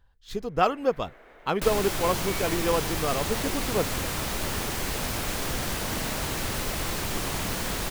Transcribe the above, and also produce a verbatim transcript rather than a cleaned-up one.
সে তো দারুণ ব্যাপার! আমি তো আমাদের পড়াশোনা চালিয়ে যাওয়ার জন্য আর অপেক্ষা করতে পারছি না।